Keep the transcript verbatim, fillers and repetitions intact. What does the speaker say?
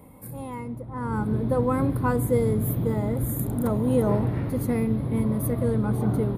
And um, the worm causes this, the wheel, to turn in a circular motion too.